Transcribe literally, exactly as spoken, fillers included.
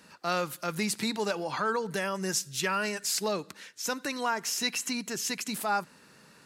of, of these people that will hurtle down this giant slope, something like sixty to sixty-five